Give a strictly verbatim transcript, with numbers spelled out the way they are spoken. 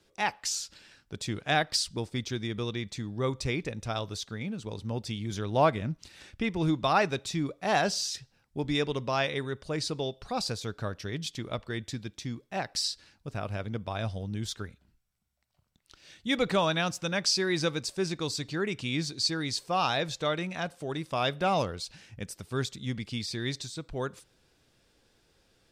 X. The two X will feature the ability to rotate and tile the screen, as well as multi-user login. People who buy the two S will be able to buy a replaceable processor cartridge to upgrade to the two X without having to buy a whole new screen. Yubico announced the next series of its physical security keys, Series five, starting at forty-five dollars. It's the first YubiKey series to support